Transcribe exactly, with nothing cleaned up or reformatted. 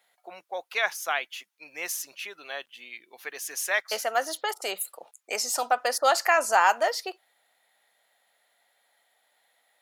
como qualquer site nesse sentido, né, de oferecer sexo. Esse é mais específico. Esses são para pessoas casadas que